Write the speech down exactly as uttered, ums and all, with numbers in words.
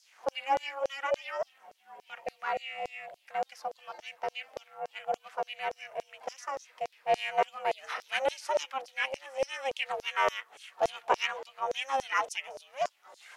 porque igual creo que son como treinta mil por el grupo familiar de, de mi casa, así que eh, algo me ayuda. Bueno, eso es la oportunidad que nos dieron de que nos van a, podemos pagar un poco menos del alza que subió.